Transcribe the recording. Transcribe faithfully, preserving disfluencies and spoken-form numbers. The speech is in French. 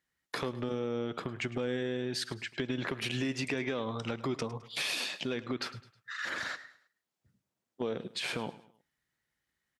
Comme, euh, comme du Maes, comme du P N L, comme du Lady Gaga, hein, la goat, hein. La goat. Ouais, différent.